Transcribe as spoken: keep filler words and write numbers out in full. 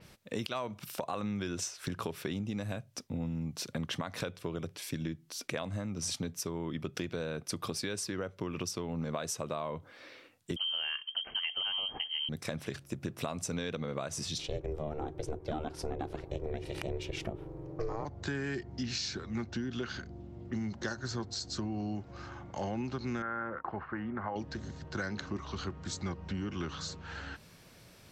Ich glaube, vor allem, weil es viel Koffein drin hat und einen Geschmack hat, den relativ viele Leute gerne haben. Das ist nicht so übertrieben zuckersüß wie Red Bull oder so. Und man weiss halt auch, ich man kennt vielleicht die Pflanzen nicht, aber man weiss, es ist irgendwo noch etwas Natürliches und nicht einfach irgendwelche chemischen Stoffe. Latte ist natürlich im Gegensatz zu anderen koffeinhaltigen Getränken wirklich etwas Natürliches.